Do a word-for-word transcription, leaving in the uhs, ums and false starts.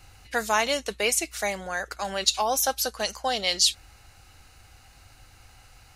It provided the basic framework on which all subsequent coinage